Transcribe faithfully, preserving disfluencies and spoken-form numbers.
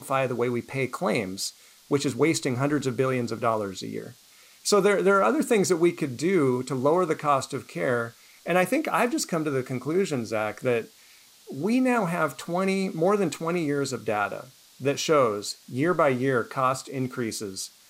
the way we pay claims, which is wasting hundreds of billions of dollars a year. So there, there are other things that we could do to lower the cost of care. And I think I've just come to the conclusion, Zach, that we now have twenty, more than twenty years of data that shows year by year cost increases